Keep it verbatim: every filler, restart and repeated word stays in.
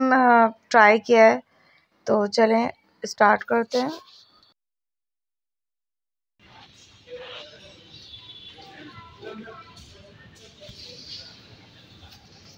Try किया है, तो चलें स्टार्ट करते हैं।